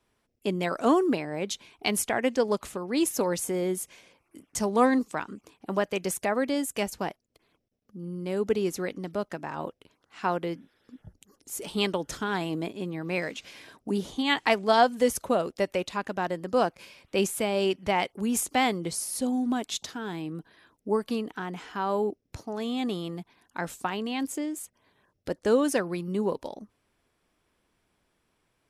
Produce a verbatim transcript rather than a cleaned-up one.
in their own marriage and started to look for resources to learn from. And what they discovered is, guess what? Nobody has written a book about how to handle time in your marriage. We ha- I love this quote that they talk about in the book. They say that we spend so much time working on how planning our finances, but those are renewable.